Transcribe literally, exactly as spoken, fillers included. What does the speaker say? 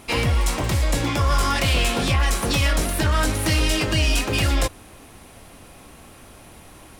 Море, я съем солнце и выпью.